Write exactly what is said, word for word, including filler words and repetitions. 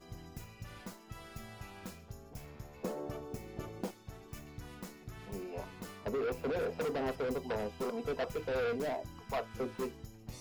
Iya, tapi seru seru banget sih untuk bahas film itu, tapi kayaknya waktu